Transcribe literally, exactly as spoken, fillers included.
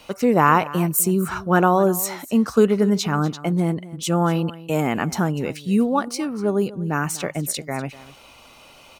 look through that and see what all is included in the challenge and then join in. I'm telling you, if you want to really master Instagram, if